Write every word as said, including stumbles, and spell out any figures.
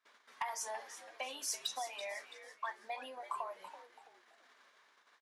as a bass player on many recordings.